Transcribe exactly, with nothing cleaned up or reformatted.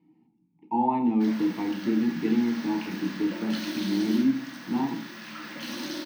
All I know is that by getting, getting yourself into different communities now,